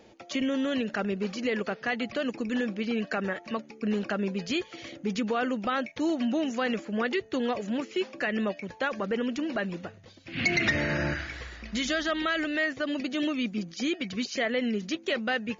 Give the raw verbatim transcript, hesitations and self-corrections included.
chinunu ninkame biji le lukakadi to nkubinu biji ninkame ninkame biji biji bwalu bantu mbumvwa ni fumwadi tunga uvumufika ni makuta bwabene mujimu bamiba Dijoja malu menza mubiji mubibiji biji bishale ni jike babi